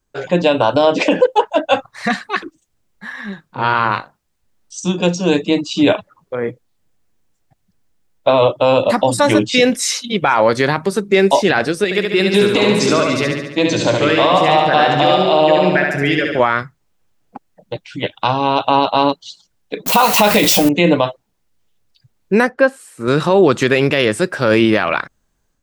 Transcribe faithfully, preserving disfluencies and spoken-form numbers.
更加难啊！这个啊，四个字的电器啊，对，呃呃哦，它不算是有气电器吧？我觉得它不是电哦，器啦，就是一个电就是子东西咯。电子以前电子产品哦对，以前可能用用 哦哦 battery 的话，啊啊啊，它它可以充电的吗？那个时候我觉得应该也是可以了啦。